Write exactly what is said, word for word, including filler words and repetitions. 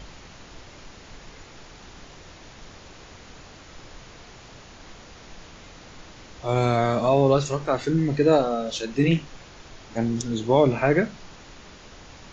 اه آه والله اتفرجت على فيلم كده شدني، كان من اسبوع ولا حاجه.